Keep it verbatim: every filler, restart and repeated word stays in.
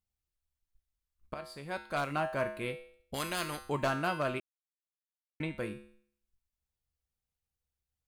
ਪਰ ਸਿਹਤ ਕਾਰਨਾਂ ਕਰਕੇ ਉਨ੍ਹਾਂ ਨੂੰ ਉਡਾਣਾਂ ਵਾਲੀ ਪਈ।